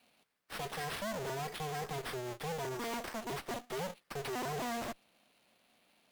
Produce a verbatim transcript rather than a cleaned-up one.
Ce transfert de représentativité doit être respecté tout au long de l'œuvre.